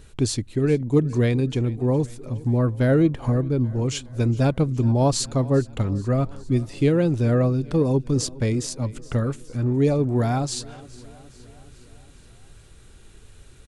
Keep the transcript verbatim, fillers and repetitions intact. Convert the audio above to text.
to secure it good drainage and a growth of more varied herb and bush than that of the moss-covered tundra, with here and there a little open space of turf and real grass,